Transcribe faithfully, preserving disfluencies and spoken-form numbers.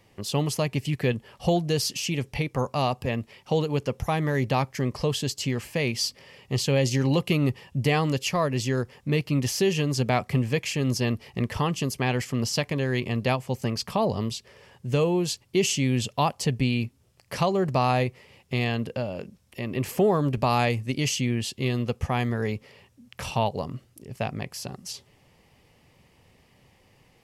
It's almost like if you could hold this sheet of paper up and hold it with the primary doctrine closest to your face. And so as you're looking down the chart, as you're making decisions about convictions and, and conscience matters from the secondary and doubtful things columns, those issues ought to be colored by and uh, and informed by the issues in the primary column, if that makes sense.